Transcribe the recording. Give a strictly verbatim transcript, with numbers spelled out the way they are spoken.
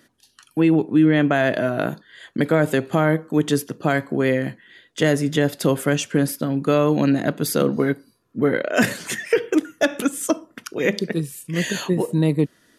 we we ran by uh, MacArthur Park, which is the park where Jazzy Jeff told Fresh Prince don't go on the episode where where uh, the episode where look at this, look at this well, nigga